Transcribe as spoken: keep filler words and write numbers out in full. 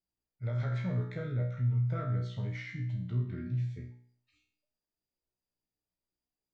L'attraction locale la plus notable sont les chutes d'eau de Liffey.